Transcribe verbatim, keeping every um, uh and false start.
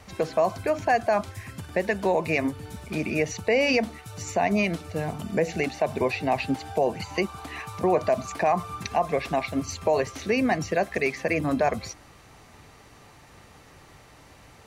valsts pilsētā pedagogiem ir iespēja saņemt veselības apdrošināšanas polisi. Protams, ka apdrošināšanas polises līmenis ir atkarīgs arī no darba